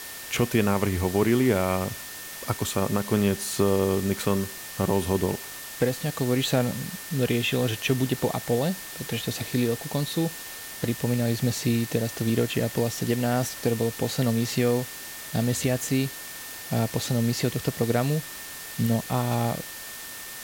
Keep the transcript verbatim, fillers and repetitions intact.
čo tie návrhy hovorili a ako sa nakoniec Nixon rozhodol. Presne ako hovoríš, sa riešilo, že čo bude po Apole, pretože to sa chýlilo ku koncu. Pripomínali sme si teraz to výročie Apollo sedemnásť, ktoré bolo poslednou misiou na mesiaci a poslednou misiou tohto programu. No a